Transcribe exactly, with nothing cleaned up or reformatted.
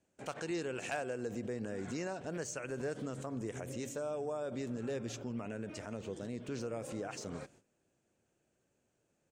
تقرير الحالة الذي بين أيدينا أن استعداداتنا تمضي حثيثة، وبإذن الله باش تكون معنا الامتحانات الوطنية تجرى في أحسن وقت.